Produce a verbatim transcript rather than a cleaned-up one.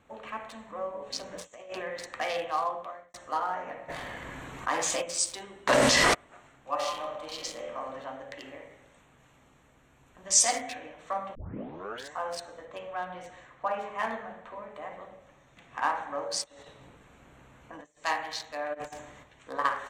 Oh, Captain Groves and the sailors playing All Birds Fly, and I say stupid, washing up dishes they called it on the pier. And the sentry in front of the house with the thing round his white helmet, poor devil, half roasted. And the Spanish girls laughed